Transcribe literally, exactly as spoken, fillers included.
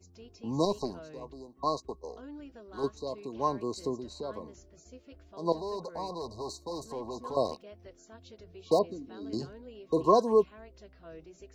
Nothing shall be impossible. Luke chapter one, verse thirty-seven. And the Lord honored his faithful request. Secondly, the brother of